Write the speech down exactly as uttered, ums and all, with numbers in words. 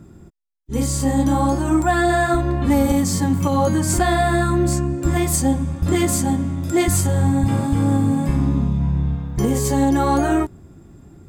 Listen all around, listen for the sounds. Listen, listen, listen. Listen all around.